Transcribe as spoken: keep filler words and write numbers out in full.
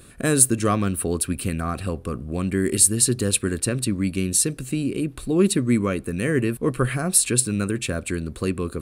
As the drama unfolds, we cannot help but wonder, is this a desperate attempt to regain sympathy, a ploy to rewrite the narrative, or perhaps just another chapter in the playbook of